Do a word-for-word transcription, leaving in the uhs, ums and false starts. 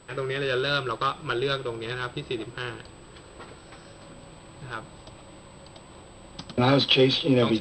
ตรงนี้เราจะเริ่มเราก็มาเลือกตรงนี้นะครับที่สี่สิบห้านะครับ